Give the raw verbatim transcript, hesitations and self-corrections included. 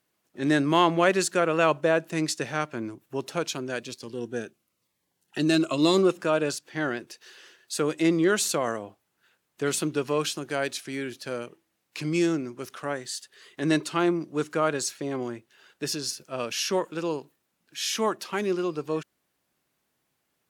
And then, Mom, why does God allow bad things to happen? We'll touch on that just a little bit. And then alone with God as parent. So in your sorrow, there's some devotional guides for you to commune with Christ. And then time with God as family. This is a short little, short, tiny little devotion.